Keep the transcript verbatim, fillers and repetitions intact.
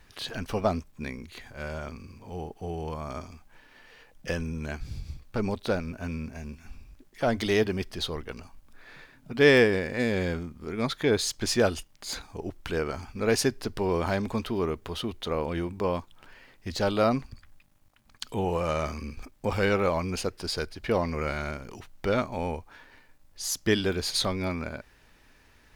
en forventning, eh, og, og en, på en måte en, en, en, ja, en glede midt i sorgen. Og det er ganske spesielt å oppleve. Når jeg sitter på heimekontoret på Sotra og jobber i kjelleren, og, og hører Anne sette seg til pianoet oppe og spille disse sangene